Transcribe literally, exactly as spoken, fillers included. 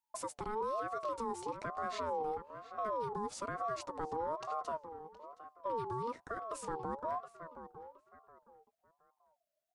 Со стороны я выглядела слегка блаженной, но мне было все равно, что подумают люди. Мне было легко и свободно.